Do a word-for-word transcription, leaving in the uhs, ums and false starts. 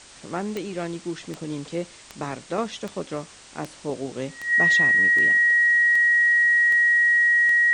دانشمند ایرانی گوش میکنیم که برداشت خود را از حقوق بشر میگویند.